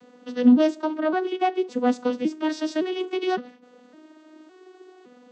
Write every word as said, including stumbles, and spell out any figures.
De nubes con probabilidad de chubascos dispersos en el interior.